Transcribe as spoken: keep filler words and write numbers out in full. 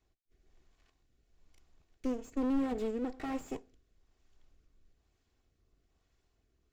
Песня «Миоджи Ямакаси».